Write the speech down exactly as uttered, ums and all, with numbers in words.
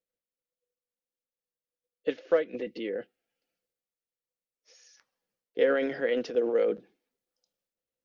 It frightened the deer, scaring her into the road.